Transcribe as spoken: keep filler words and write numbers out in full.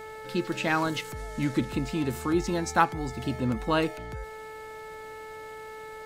keeper challenge. You could continue to freeze the Unstoppables to keep them in play.